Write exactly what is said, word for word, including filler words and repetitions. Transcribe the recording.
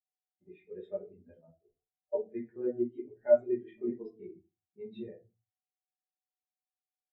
když odešla do internátu. Obvykle děti odcházely do školy později, jenže